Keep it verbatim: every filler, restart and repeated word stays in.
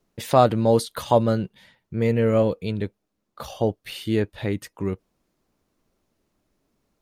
By far the most common mineral in the copiapite group.